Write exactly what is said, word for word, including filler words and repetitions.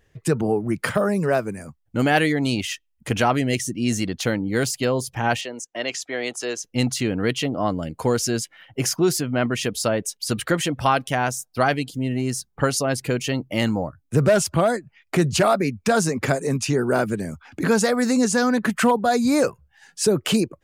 predictable, recurring revenue. No matter your niche, Kajabi makes it easy to turn your skills, passions, and experiences into enriching online courses, exclusive membership sites, subscription podcasts, thriving communities, personalized coaching, and more. The best part? Kajabi doesn't cut into your revenue because everything is owned and controlled by you. So keep